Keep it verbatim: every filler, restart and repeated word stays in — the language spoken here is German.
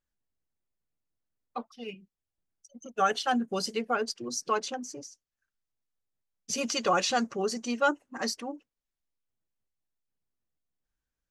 Okay. Sind Sie Deutschland positiver, als du es Deutschland siehst? Sieht sie Deutschland positiver als du?